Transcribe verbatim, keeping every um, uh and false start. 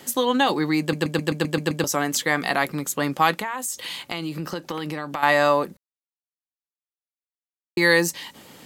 This little note, we read the, the, the, the, the, the, the on Instagram at I Can Explain Podcast, and you can click the link in our bio. Here's